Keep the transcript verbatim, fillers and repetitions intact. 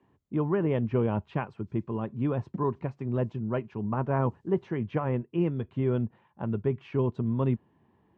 You'll really enjoy our chats with people like U S broadcasting legend Rachel Maddow, literary giant Ian McEwan, and The Big Short and Money.